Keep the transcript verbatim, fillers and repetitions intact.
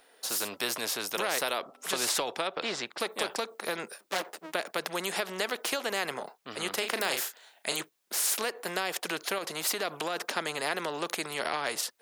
and businesses that right. are set up for Just this sole purpose. Easy, click, yeah. click, click, and but but but when you have never killed an animal mm-hmm. and you take, take a knife and you slit the knife through the throat and you see that blood coming, an animal look in your eyes,